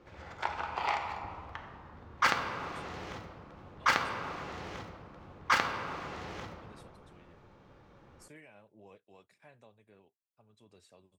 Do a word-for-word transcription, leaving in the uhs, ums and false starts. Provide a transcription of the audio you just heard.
我的小组作业，虽然我我看到那个他们做的小组